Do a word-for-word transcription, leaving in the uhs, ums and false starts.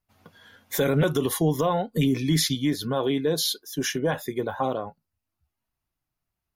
Terna-d lfuḍa, yelli-s n yizem aɣilas, tucbiḥt deg lḥara.